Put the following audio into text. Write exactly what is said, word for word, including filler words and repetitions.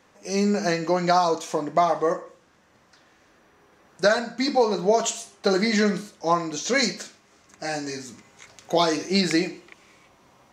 in and going out from the barber. Then people that watch television on the street, and it's quite easy,